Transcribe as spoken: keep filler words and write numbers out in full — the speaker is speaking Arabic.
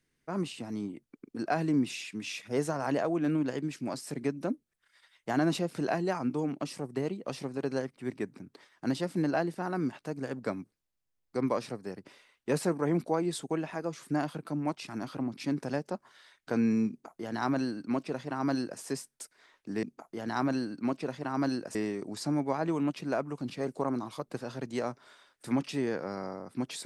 بقى مش يعني الاهلي مش مش هيزعل عليه قوي لانه لعيب مش مؤثر جدا. يعني انا شايف في الاهلي عندهم اشرف داري، اشرف داري ده لعيب كبير جدا. انا شايف ان الاهلي فعلا محتاج لعيب جنبه، جنب اشرف داري. ياسر ابراهيم كويس وكل حاجه، وشفناه اخر كام ماتش، يعني اخر ماتشين ثلاثه كان يعني عمل الماتش الاخير عمل اسيست ل... يعني عمل الماتش الاخير عمل أس- وسام ابو علي، والماتش اللي قبله كان شايل كرة من على الخط في اخر دقيقه في ماتش آه، في ماتش